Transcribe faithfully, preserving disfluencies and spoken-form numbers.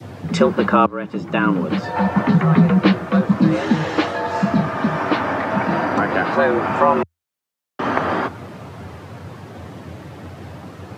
Tilt the carburetors downwards. Okay, so from